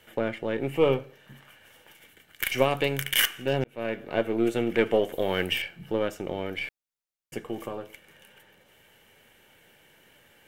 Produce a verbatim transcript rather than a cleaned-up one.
flashlight. And for dropping them, if I ever lose them, they're both orange, fluorescent orange. It's a cool color.